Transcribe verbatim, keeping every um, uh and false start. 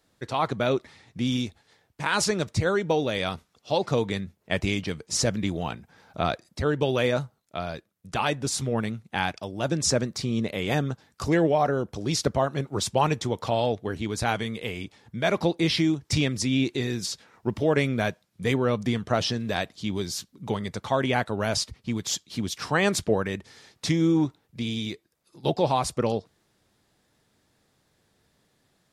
to talk about the passing of Terry Bollea, Hulk Hogan, at the age of seventy-one. Uh, Terry Bollea uh, died this morning at eleven seventeen a.m. Clearwater Police Department responded to a call where he was having a medical issue. T M Z is reporting that they were of the impression that he was going into cardiac arrest. He was, he was transported to the local hospital